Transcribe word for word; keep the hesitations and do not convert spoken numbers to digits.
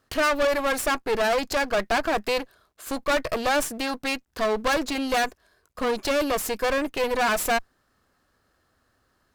अठरा वयर वर्सां पिरायेच्या गटा खातीर फुकट लस दिवपी थौबल जिल्ल्यांत खंयचेंय लसीकरण केंद्र आसा?